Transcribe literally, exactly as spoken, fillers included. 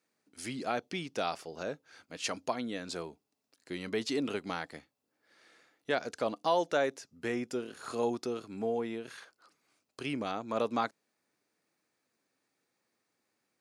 V I P-tafel, hè? Met champagne en zo. Kun je een beetje indruk maken. Ja, het kan altijd beter, groter, mooier. Prima, maar dat maakt